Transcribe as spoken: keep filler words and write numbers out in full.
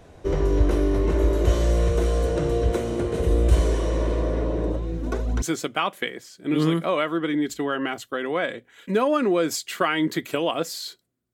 This about face. And it was mm-hmm. like, oh, everybody needs to wear a mask right away. No one was trying to kill us.